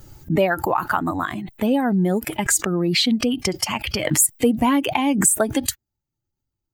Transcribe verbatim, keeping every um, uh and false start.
their guac on the line. They are milk expiration date detectives. They bag eggs like the